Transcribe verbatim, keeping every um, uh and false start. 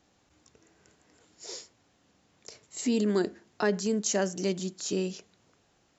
фильмы один час для детей